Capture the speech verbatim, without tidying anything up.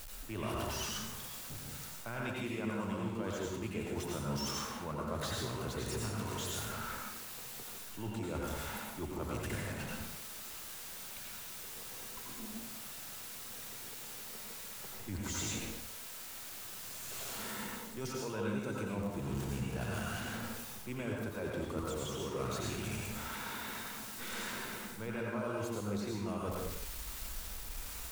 Tilaus. Äänikirjan on julkaissut Vike-kustannus vuonna kaksituhattaseitsemäntoista. Lukija Jukka Pitkänen. Yksi. Jos olen jotakin oppinut, niin tämän. Pimeyttä täytyy katsoa suoraan silmiin. Meidän vaellustamme siunaavat